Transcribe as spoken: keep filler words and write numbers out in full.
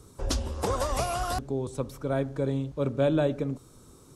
को सब्सक्राइब करें और बेल आइकन